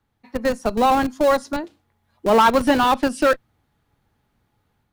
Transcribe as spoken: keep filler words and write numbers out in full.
activists of law enforcement. While I was an officer